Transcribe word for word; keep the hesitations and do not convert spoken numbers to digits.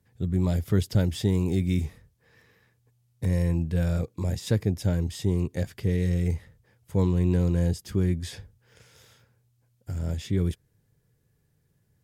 It'll be my first time seeing Iggy, and uh, my second time seeing F K A, formerly known as Twigs. Uh, she always